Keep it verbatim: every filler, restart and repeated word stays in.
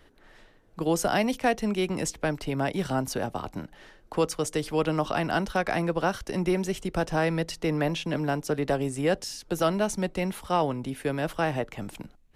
Große Einigkeit hingegen ist beim Thema Iran zu erwarten. Kurzfristig wurde noch ein Antrag eingebracht, in dem sich die Partei mit den Menschen im Land solidarisiert, besonders mit den Frauen, die für mehr Freiheit kämpfen.